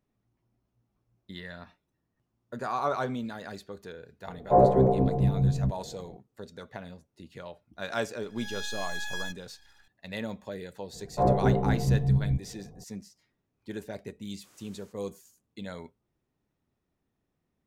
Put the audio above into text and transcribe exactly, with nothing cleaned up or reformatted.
Yeah. Like, I I mean, I I spoke to Donnie about this during the game, like, the Islanders have also for their penalty kill, a as, uh, we just saw, is horrendous, and they don't play a full sixty-two. I I said to him, "This is since due to the fact that these teams are both, you know"